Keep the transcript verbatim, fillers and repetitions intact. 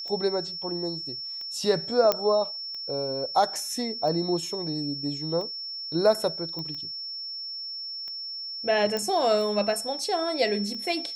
problématique pour l'humanité. Si elle peut avoir euh, accès à l'émotion des, des humains, là, ça peut être compliqué. Bah, de toute façon, euh, on va pas se mentir, hein, il y a le deepfake.